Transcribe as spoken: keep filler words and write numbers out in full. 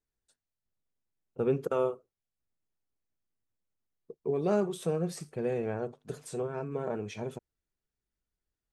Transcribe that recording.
طب انت. والله بص، انا نفس الكلام يعني. انا كنت داخل ثانويه عامه انا مش عارف